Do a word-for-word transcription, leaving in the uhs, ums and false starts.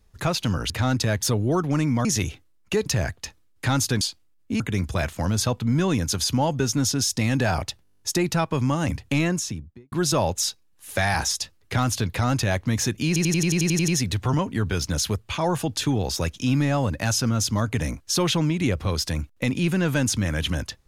Customers contacts award-winning Easy. GetTech. Constant's marketing platform has helped millions of small businesses stand out, stay top of mind, and see big results fast. Constant Contact makes it easy, easy, easy, easy to promote your business with powerful tools like email and S M S marketing, social media posting, and even events management.